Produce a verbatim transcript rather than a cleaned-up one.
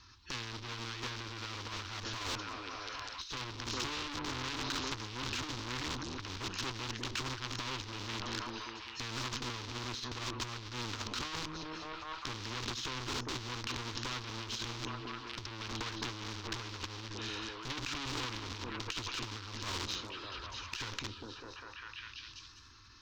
and then I edited it out about a half hour now. So the goal right now for the virtual reading, the virtual reading, two and a half hours will be, and that's going to go to surround dot bean dot com. Go to the episode one twenty-five and you'll see the link right there where you can play the whole virtual audio, which is two and a half hours. So check it.